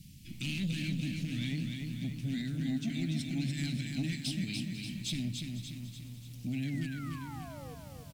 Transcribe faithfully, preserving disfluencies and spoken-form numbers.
I'll have the pray, the prayer, and Jody's going to have it next week. So, whenever.